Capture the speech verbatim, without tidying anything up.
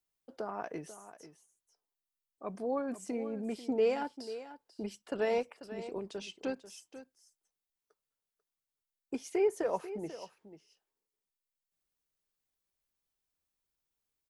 da ist. Obwohl, Obwohl sie mich sie nährt, nährt, mich trägt, mich, trägt, mich unterstützt. Mich unterstützt. Ich sehe sie, ich oft, sehe nicht. sie oft nicht.